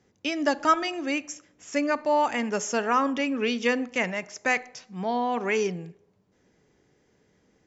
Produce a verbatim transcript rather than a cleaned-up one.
In the coming weeks, Singapore and the surrounding region can expect more rain.